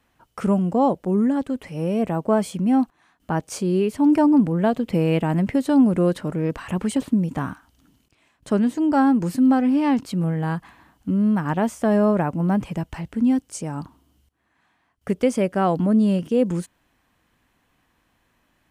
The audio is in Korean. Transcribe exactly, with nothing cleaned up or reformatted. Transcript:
그런 거 몰라도 돼 라고 하시며 마치 성경은 몰라도 돼 라는 표정으로 저를 바라보셨습니다. 저는 순간 무슨 말을 해야 할지 몰라 음 알았어요 라고만 대답할 뿐이었지요. 그때 제가 어머니에게 무슨